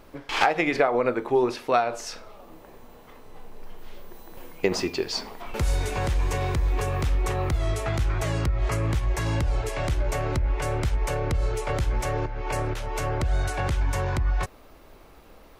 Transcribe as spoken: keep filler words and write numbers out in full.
I think he's got one of the coolest flats in Sitges.